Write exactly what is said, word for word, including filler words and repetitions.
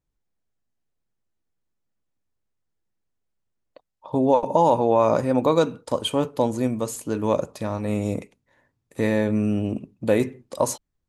هو اه هو هي مجرد ت- شوية تنظيم بس للوقت يعني. أم، بقيت أصحى